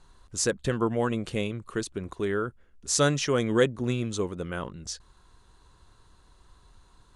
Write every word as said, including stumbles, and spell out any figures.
The September morning came, crisp and clear, the sun showing red gleams over the mountains.